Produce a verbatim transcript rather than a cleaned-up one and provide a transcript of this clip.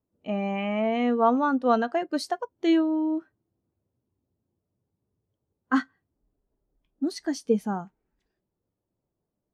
えー、ワンワンとは仲良くしたかったよ。あ、もしかしてさ、